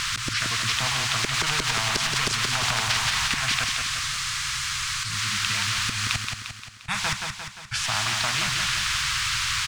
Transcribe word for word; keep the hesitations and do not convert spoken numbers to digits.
szállítani.